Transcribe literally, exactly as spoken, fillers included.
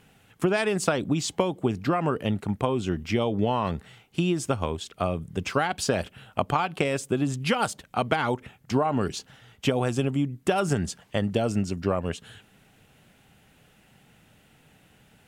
For that insight, we spoke with drummer and composer Joe Wong. He is the host of The Trap Set, a podcast that is just about drummers. Joe has interviewed dozens and dozens of drummers.